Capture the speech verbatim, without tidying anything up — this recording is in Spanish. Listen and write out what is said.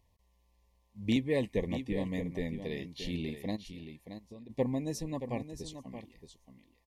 Vive alternativamente entre Chile y Francia, donde permanece una parte de su familia.